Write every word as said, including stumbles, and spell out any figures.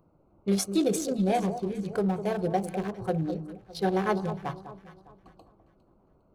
Le style est similaire à celui du commentaire de Bhaskara Ier sur l'Aravyanta.